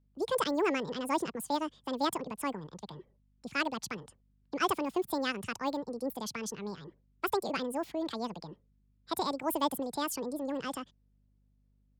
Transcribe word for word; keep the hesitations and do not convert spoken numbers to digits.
Wie könnte ein junger Mann in einer solchen Atmosphäre seine Werte und Überzeugungen entwickeln? Die Frage bleibt spannend. Im Alter von nur fünfzehn Jahren trat Eugen in die Dienste der spanischen Armee ein. Was denkt ihr über einen so frühen Karrierebeginn? Hätte er die große Welt des Militärs schon in diesem jungen Alter